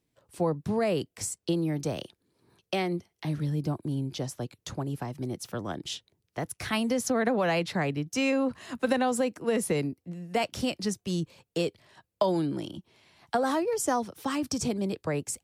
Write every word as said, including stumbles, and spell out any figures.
for breaks in your day. And I really don't mean just like twenty-five minutes for lunch. That's kind of sort of what I try to do. But then I was like, listen, that can't just be it only. Allow yourself five to ten minute breaks